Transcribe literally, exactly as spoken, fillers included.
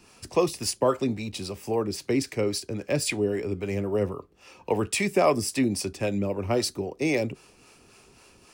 It's close to the sparkling beaches of Florida's Space Coast and the estuary of the Banana River. Over two thousand students attend Melbourne High School, and